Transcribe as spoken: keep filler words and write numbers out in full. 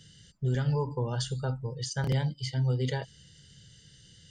Durangoko azokako standean izango dira.